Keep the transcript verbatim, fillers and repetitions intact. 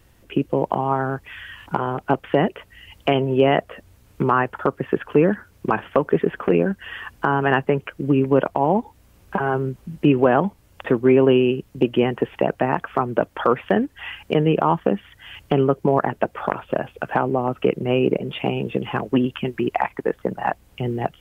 People are uh, upset, and yet my purpose is clear. My focus is clear. Um, and I think we would all um, be well to really begin to step back from the person in the office and look more at the process of how laws get made and changed and how we can be activists in that in that